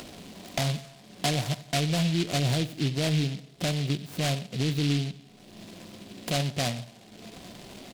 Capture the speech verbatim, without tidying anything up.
Al-Mahdi Al-Haj Ibrahim Tanjid Fan Rizlin Kantang.